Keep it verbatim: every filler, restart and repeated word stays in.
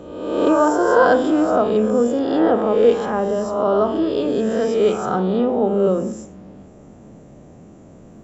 It was also accused of imposing inappropriate charges for locking in interest rates on new home loans.